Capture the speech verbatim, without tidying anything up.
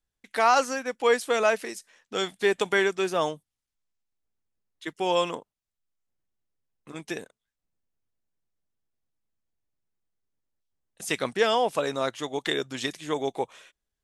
de casa e depois foi lá e fez. Então perdeu dois a um. Tipo, eu não, não ente- ser campeão. Eu falei, na hora que jogou que- do jeito que jogou